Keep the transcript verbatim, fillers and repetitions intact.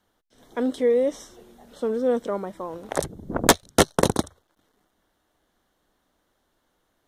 I'm curious, so I'm just gonna throw my phone.